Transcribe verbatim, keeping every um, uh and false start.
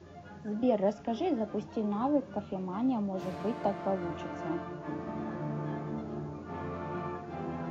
Сбер, расскажи, запусти навык кофемания, может быть так получится.